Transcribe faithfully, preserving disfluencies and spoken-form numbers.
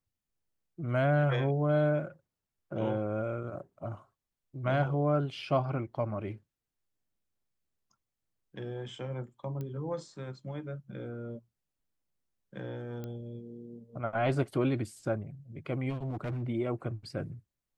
ما تمام. هو آه. آه آه، ما ما هو هو الشهر القمري؟ آه، الشهر القمري اللي هو اس- اسمه ايه ده آه، آه، أنا عايزك تقولي بالثانية، بكام يوم وكام دقيقة وكام ثانية.